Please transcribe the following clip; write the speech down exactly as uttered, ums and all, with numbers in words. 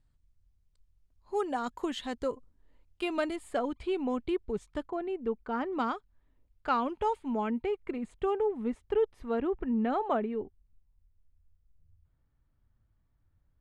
હું નાખુશ હતો કે મને સૌથી મોટી પુસ્તકોની દુકાનમાં "કાઉન્ટ ઓફ મોન્ટે ક્રિસ્ટો"નું વિસ્તૃત સ્વરૂપ ન મળ્યું.